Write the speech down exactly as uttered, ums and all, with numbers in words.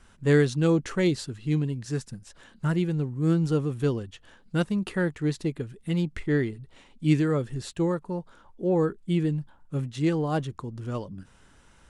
There is no trace of human existence, not even the ruins of a village, nothing characteristic of any period, either of historical or even of geological development.